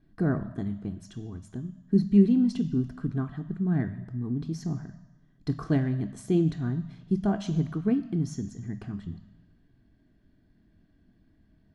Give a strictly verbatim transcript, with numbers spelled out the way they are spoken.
girl then advanced towards them, whose beauty Mister Booth could not help admiring the moment he saw her, declaring at the same time he thought she had great innocence in her countenance.